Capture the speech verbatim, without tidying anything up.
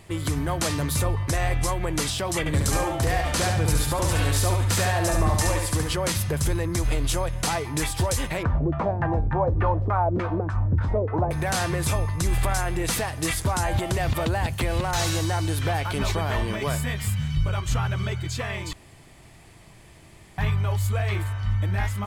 You know when I'm so mad, growing and showing the glow that rappers is frozen and so sad. Let my voice rejoice, the feeling you enjoy, I destroy. Hey, with kindness, boy, don't try me. My soul like diamonds, hope you find it satisfying. You never lacking, lying. I'm just back and trying. I know it don't make what? sense, but I'm trying to make a change. I ain't no slave, and that's my